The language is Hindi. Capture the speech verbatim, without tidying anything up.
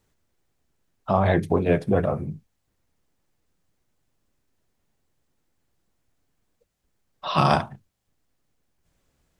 हाँ, हेडफोन जैक भी हटा दूँ। हाँ।